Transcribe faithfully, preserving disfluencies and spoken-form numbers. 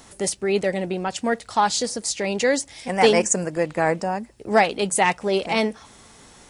This breed, they're going to be much more cautious of strangers. And that they, makes them the good guard dog? Right, exactly. Okay. And